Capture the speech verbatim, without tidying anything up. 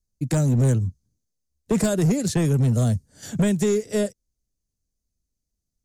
i gang imellem. Det kan det helt sikkert, min dreng. Men det er